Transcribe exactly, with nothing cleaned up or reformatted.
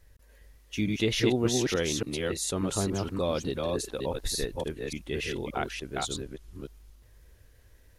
Judicial restraint is sometimes regarded as the opposite of judicial activism.